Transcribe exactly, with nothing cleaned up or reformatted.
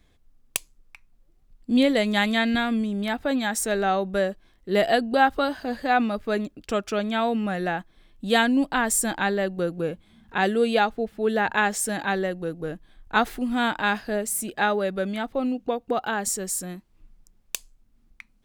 Míele nyanya na mi míaƒe nyaselawo be le egbea ƒe xexea me ƒe tsɔtsrɔ̃nyawo me la, yanu asẽ ale gbegbe alo yaƒoƒo la asẽ ale gbegbe, afu hã axe si awɔe be míaƒe nukpɔkpɔ asesẽ.